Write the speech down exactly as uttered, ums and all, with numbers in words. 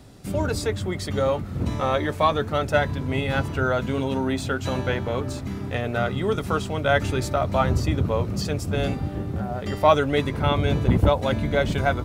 Four to six weeks ago, uh, your father contacted me after uh, doing a little research on bay boats, and uh, you were the first one to actually stop by and see the boat. And since then, uh, your father had made the comment that he felt like you guys should have a